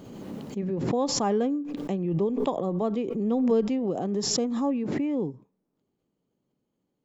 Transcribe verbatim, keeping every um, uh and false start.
If you fall silent and you don't talk about it, nobody will understand how you feel.